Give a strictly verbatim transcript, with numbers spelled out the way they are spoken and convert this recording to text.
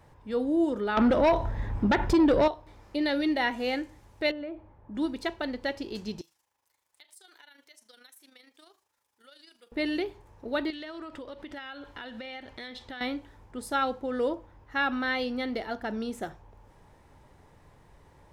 yo wuur lamɗo o battinde o ina winda hen pelle duuɓi capanɗe tati e didi Edson Arantes do Nascimento lolirdo pelle waɗi lewru to hôpital Albert Einstein to Sao Paulo ha maayi ñande alkamisa